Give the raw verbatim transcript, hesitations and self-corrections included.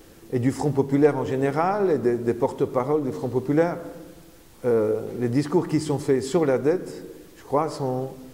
et du Front populaire en général, et des, des porte-paroles du Front populaire. Euh, les discours qui sont faits sur la dette, je crois, sont